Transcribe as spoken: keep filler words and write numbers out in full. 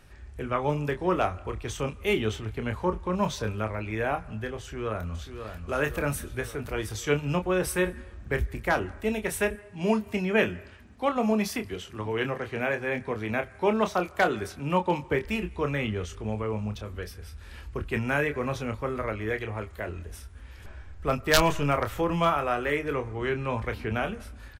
el vagón de cola, porque son ellos los que mejor conocen la realidad de los ciudadanos. La descentralización no puede ser vertical, tiene que ser multinivel, con los municipios. Los gobiernos regionales deben coordinar con los alcaldes, no competir con ellos, como vemos muchas veces, porque nadie conoce mejor la realidad que los alcaldes. Planteamos una reforma a la ley de los gobiernos regionales,